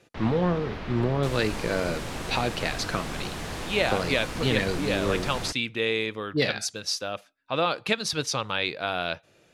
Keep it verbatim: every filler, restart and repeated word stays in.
More, more like uh, podcast comedy. Yeah, like, yeah, you yeah, know, yeah, like Tell 'em Steve Dave or yeah. Kevin Smith stuff. Although Kevin Smith's on my uh,